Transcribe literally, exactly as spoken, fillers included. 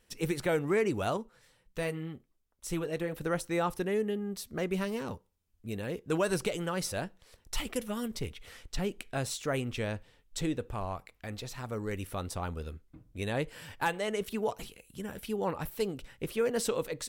If it's going really well, then see what they're doing for the rest of the afternoon and maybe hang out. You know, the weather's getting nicer. Take advantage. Take a stranger to the park and just have a really fun time with them, you know? And then if you want, you know, if you want, I think if you're in a sort of ex-